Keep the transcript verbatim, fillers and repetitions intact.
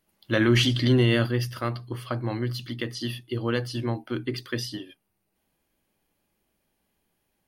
La logique linéaire restreinte aux fragments multiplicatifs est relativement peu expressive.